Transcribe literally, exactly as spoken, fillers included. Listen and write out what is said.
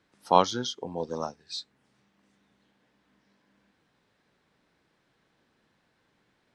Foses o modelades.